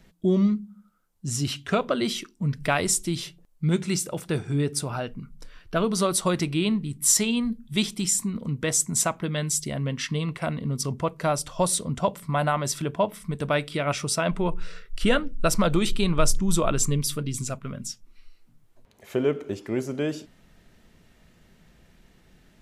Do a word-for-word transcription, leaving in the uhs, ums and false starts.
um sich körperlich und geistig möglichst auf der Höhe zu halten. Darüber soll es heute gehen, die zehn wichtigsten und besten Supplements, die ein Mensch nehmen kann, in unserem Podcast Hoss und Hopf. Mein Name ist Philipp Hopf, mit dabei Chiara Schoseinpo. Kian, lass mal durchgehen, was du so alles nimmst von diesen Supplements. Philipp, ich grüße dich.